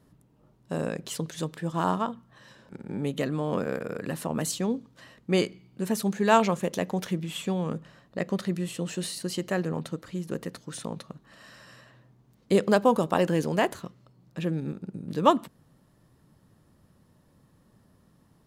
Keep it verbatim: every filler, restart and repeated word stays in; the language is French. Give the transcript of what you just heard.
euh, qui sont de plus en plus rares, mais également euh, la formation. Mais de façon plus large, en fait, la contribution, euh, la contribution sociétale de l'entreprise doit être au centre. Et on n'a pas encore parlé de raison d'être. Je me demande...